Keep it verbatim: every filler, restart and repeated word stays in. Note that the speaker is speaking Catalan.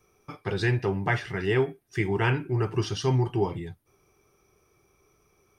presenta un baix relleu figurant una processó mortuòria.